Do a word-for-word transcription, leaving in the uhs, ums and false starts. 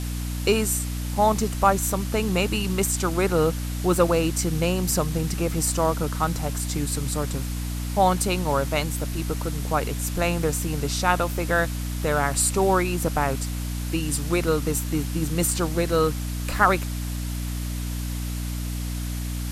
is haunted by something. Maybe Mister Riddle was a way to name something to give historical context to some sort of haunting or events that people couldn't quite explain. They're seeing the shadow figure. There are stories about these Riddle, this, these, these Mister Riddle characters